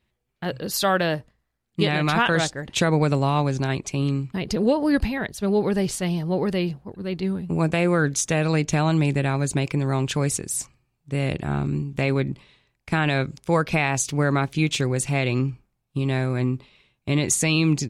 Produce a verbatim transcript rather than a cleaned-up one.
uh, start a getting no, a my track first record? Trouble with the law was nineteen. nineteen. What were your parents? I mean, what were they saying? What were they? What were they doing? Well, they were steadily telling me that I was making the wrong choices. That um, they would kind of forecast where my future was heading, you know, and and it seemed